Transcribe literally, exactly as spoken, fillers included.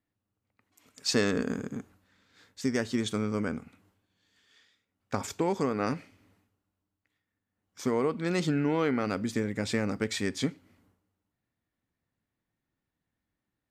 σε, στη διαχείριση των δεδομένων. Ταυτόχρονα θεωρώ ότι δεν έχει νόημα να μπει στη διαδικασία να παίξει έτσι,